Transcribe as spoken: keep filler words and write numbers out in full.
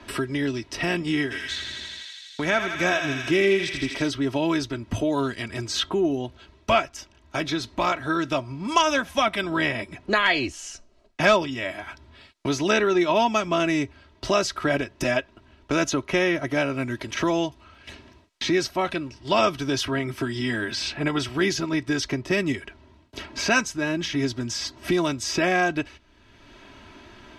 for nearly ten years. We haven't gotten engaged because we have always been poor and in school, but I just bought her the motherfucking ring. Nice. Hell yeah. It was literally all my money plus credit debt, but that's okay. I got it under control. She has fucking loved this ring for years, and it was recently discontinued. Since then, she has been feeling sad